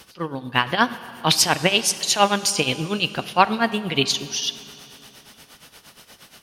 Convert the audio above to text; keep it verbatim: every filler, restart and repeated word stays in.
prolongada, els serveis solen ser l'única forma d'ingressos.